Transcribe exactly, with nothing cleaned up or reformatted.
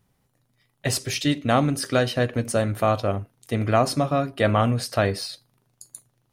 Es besteht Namensgleichheit mit seinem Vater, dem Glasmacher Germanus Theiß.